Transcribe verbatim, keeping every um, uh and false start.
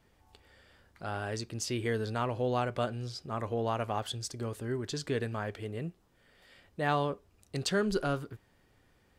Uh, as you can see here, there's not a whole lot of buttons, not a whole lot of options to go through, which is good in my opinion. Now, in terms of